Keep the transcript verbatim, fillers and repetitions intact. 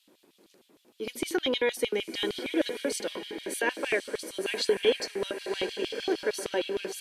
You can see something interesting they've done here to the crystal. The sapphire crystal is actually made to look like the acrylic crystal that you would have